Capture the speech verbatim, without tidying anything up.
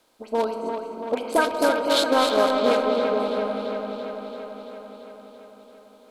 Voice,